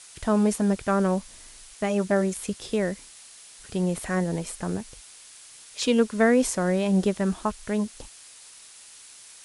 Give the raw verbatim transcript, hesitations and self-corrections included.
told Mister McDonald that you were very sick here, putting his hand on his stomach. She looked very sorry and gave him hot drink.